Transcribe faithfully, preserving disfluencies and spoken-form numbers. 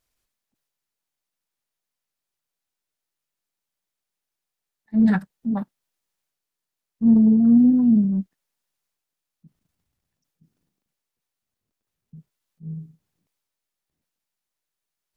หนัก หนัก อืม